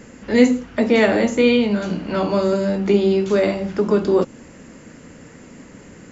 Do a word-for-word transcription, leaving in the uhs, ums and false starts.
let's okay lah let's say you know normal day where I have to go to work